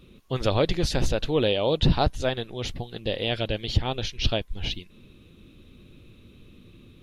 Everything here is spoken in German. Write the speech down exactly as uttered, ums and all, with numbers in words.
Unser heutiges Tastaturlayout hat seinen Ursprung in der Ära der mechanischen Schreibmaschinen.